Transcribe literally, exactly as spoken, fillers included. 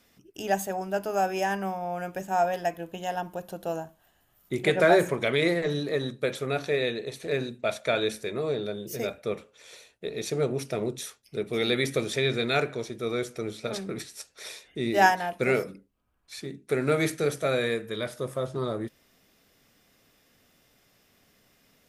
Y la segunda todavía no, no he empezado a verla, creo que ya la han puesto todas. ¿Y qué Lo que tal es? pasa, Porque a mí el, el personaje, el, este, el Pascal este, ¿no? El, el- el sí. actor, e- ese me gusta mucho, eh, porque le he visto en series de narcos y todo esto, no sé si las he Mm. visto. Y, Ya, Narcos. pero sí, pero no he visto esta de, de Last of Us, no la he visto.